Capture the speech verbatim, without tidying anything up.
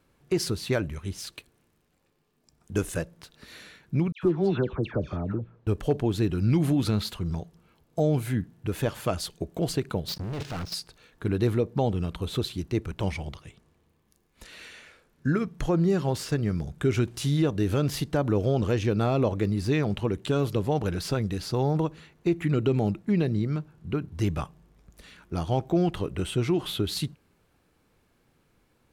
et social du risque. De fait, nous devons être capables de proposer de nouveaux instruments en vue de faire face aux conséquences néfastes que le développement de notre société peut engendrer. Le premier enseignement que je tire des vingt-six tables rondes régionales organisées entre le quinze novembre et le cinq décembre est une demande unanime de débat. La rencontre de ce jour se situe